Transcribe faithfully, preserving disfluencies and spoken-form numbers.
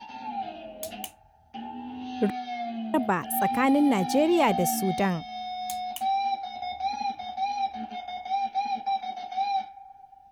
raba tsakanin Najeriya da Sudan.